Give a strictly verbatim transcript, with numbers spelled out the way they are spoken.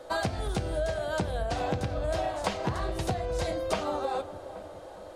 I'm searching for